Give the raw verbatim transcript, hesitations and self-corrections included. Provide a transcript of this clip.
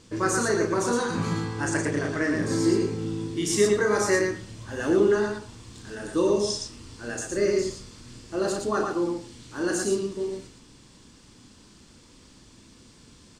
Pásala y repásala hasta que te la aprendas, ¿sí? Y siempre va a ser a la una, a las dos, a las tres, a las cuatro, a las cinco.